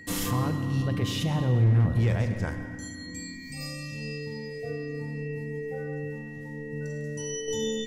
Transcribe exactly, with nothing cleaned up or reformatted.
Foggy, like a shadowy melody, yes, right? Yes, exactly.